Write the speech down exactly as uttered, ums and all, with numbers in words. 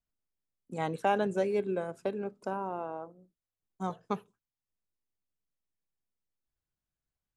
يعني فعلا زي الفيلم بتاع